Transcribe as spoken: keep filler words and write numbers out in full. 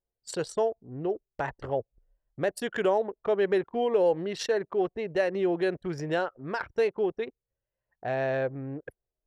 ce sont nos patrons. Mathieu Coulombe, comme Émile Cool, Michel Côté, Danny Hogan Tousignan, Martin Côté, euh,